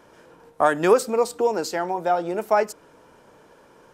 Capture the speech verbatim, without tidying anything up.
Our newest middle school in the San Ramon Valley Unified